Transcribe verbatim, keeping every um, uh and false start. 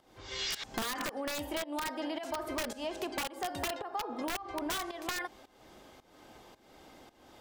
मार्च उन्नीस रे नुआ दिल्ली रे बसिबो जीएसटी परिषद बैठक गृह पुनर्निर्माण